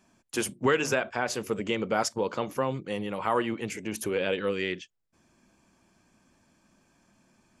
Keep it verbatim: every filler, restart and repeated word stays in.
just where does that passion for the game of basketball come from? And, you know, how are you introduced to it at an early age?